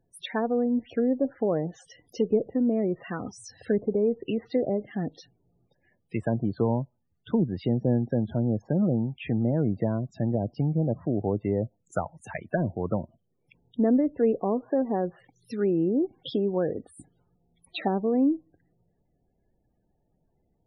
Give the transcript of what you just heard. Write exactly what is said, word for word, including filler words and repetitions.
traveling through the forest to get to Mary's house for today's Easter egg hunt. 第三题说，兔子先生正穿越森林去 Mary 家参加今天的复活节找彩蛋活动。Number three also has three key words. Traveling,